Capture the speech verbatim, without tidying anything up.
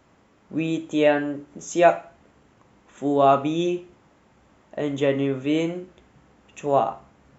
Wee Tian Siak Foo Ah Bee and Genevieve Chua